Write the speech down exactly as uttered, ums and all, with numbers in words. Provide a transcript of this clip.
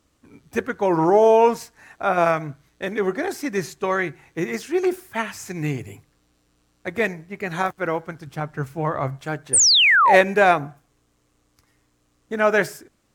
typical roles. Um, and we're going to see this story. It's really fascinating. Again, you can have it open to chapter four of Judges. And, um, you know, there's